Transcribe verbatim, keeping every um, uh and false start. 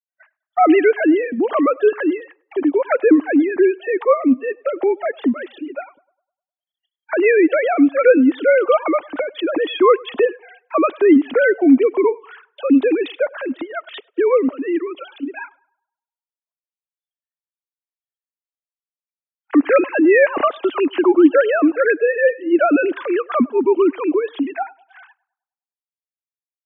아메리카의 모하마드 사이에 그리고 하셈 하이에를 제거와 함께했다고 밝힌 바 있습니다. 하이 의장 암살은 이스라엘과 하마스가 지난해 시월 칠일 하마스의 이스라엘 공격으로 전쟁을 시작한 지 약 십 개월 만에 이루어졌습니다. 한편 한이의 하마스 정치국 의장의 암살에 대해 이란은 강력한 보복을 경고했습니다.